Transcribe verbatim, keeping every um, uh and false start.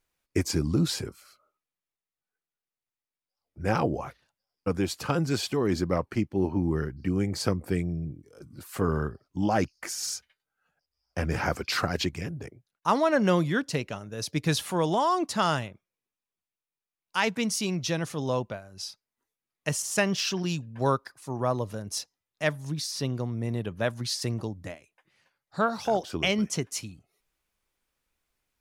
It's elusive. Now what? Now, there's tons of stories about people who are doing something for likes and they have a tragic ending. I want to know your take on this, because for a long time, I've been seeing Jennifer Lopez essentially work for relevance every single minute of every single day. Her whole Absolutely. entity